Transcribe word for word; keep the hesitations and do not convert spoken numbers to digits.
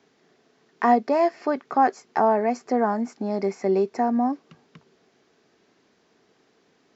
are there food courts or restaurants near the Seletar Mall